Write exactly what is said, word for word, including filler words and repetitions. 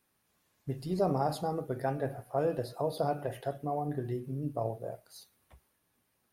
Mit dieser Maßnahme begann der Verfall des außerhalb der Stadtmauern gelegenen Bauwerks.